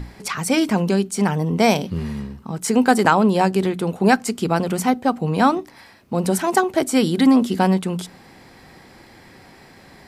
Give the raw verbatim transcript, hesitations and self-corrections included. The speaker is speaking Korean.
자세히 담겨있진 않은데 음. 어, 지금까지 나온 이야기를 좀 공약직 기반으로 살펴보면 먼저 상장 폐지에 이르는 기간을 좀 기...